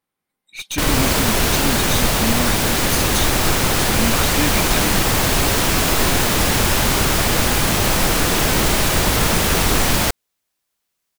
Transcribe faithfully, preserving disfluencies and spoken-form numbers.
хичээлүүдийн хичээл зэвсэг хамгаалж сонирхлыг тавина.